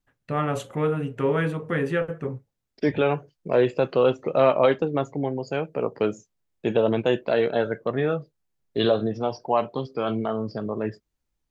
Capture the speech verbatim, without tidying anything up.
todas las cosas y todo eso, pues, ¿cierto? Sí, claro, ahí está todo. Es, co- ah, ahorita es más como un museo, pero pues literalmente hay, hay, hay recorridos y las mismas cuartos te van anunciando la historia.